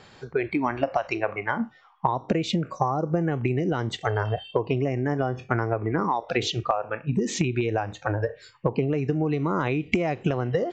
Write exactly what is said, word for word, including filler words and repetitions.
Twenty ஒன்ல பார்த்தீங்க அப்படின்னா ஆப்ரேஷன் கார்பன் அப்படின்னு லான்ச் பண்ணாங்க. ஓகேங்களா, என்ன லான்ச் பண்ணாங்க அப்படின்னா ஆப்ரேஷன் கார்பன். இது சிபிஐ லான்ச் பண்ணது. ஓகேங்களா, இது மூலிமா ஐடி ஆக்டில் வந்து